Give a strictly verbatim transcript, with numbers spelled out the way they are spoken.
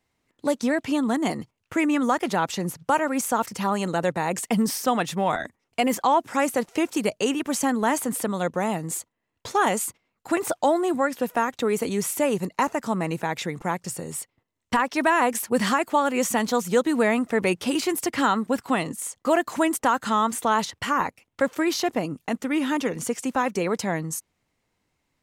Like European linen, premium luggage options, buttery soft Italian leather bags, and so much more. And is all priced at fifty to eighty percent less than similar brands. Plus, Quince only works with factories that use safe and ethical manufacturing practices. Pack your bags with high-quality essentials you'll be wearing for vacations to come with Quince. Go to quince.com slash pack for free shipping and three sixty-five day returns.